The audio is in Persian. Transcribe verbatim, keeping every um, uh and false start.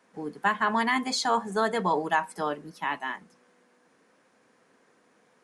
بود و همانند شاهزاده با او رفتار میکردند.